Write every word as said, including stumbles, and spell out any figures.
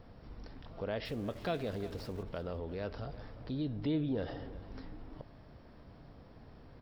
कुरैश मक्का के यहाँ ये तसव्वुर पैदा हो गया था कि ये देवियाँ हैं।